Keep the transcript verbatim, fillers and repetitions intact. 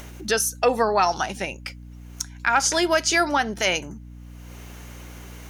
just overwhelm, I think. Ashley, what's your one thing?